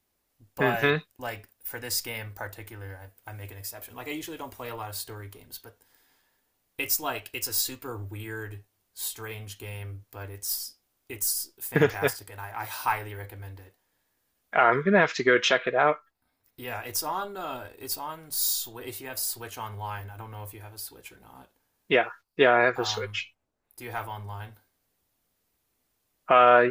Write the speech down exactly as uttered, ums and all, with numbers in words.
But mm-hmm. like for this game in particular, I, I make an exception. Like I usually don't play a lot of story games, but it's like it's a super weird, strange game, but it's it's fantastic, and I, I highly recommend it. I'm gonna have to go check it out. Yeah, it's on uh, it's on Switch. If you have Switch Online, I don't know if you have a Switch or not. Yeah, yeah, I have a um, Switch. Do you have online? Uh,